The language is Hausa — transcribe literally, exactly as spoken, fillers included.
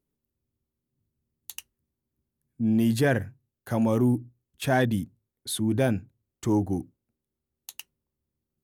Nijar, Kamaru, Chadi, Sudan, Togo.